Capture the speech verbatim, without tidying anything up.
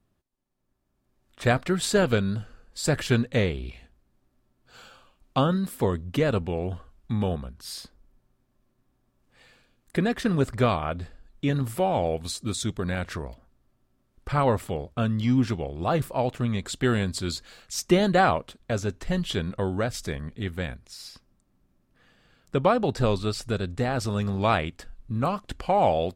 Chapter seven, Section A. Unforgettable Moments. Connection with God involves the supernatural. Powerful, unusual, life-altering experiences stand out as attention-arresting events. The Bible tells us that a dazzling light knocked Paul